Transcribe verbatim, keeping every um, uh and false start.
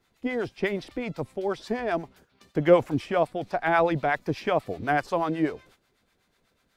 gears, change speed to force him to go from shuffle to alley back to shuffle, and that's on you.